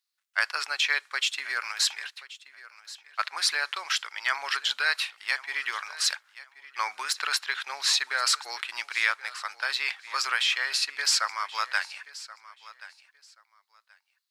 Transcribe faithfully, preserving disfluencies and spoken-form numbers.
Это означает почти верную смерть. От мысли о том, что меня может ждать, я передернулся, но быстро стряхнул с себя осколки неприятных фантазий, возвращая себе самообладание.